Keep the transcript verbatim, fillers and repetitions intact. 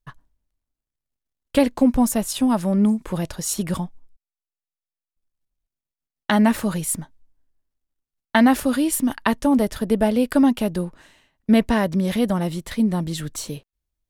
Ah. Quelle compensation avons-nous pour être si grands? Un aphorisme. Un aphorisme attend d'être déballé comme un cadeau, mais pas admiré dans la vitrine d'un bijoutier.